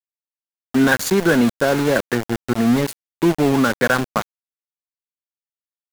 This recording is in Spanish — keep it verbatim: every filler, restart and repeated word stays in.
Nacido en Italia, desde su niñez tuvo una gran pasión.